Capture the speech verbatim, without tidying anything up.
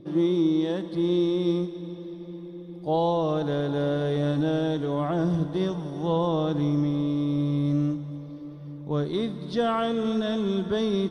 ذريتي قال لا ينال عهد الظالمين وإذ جعلنا البيت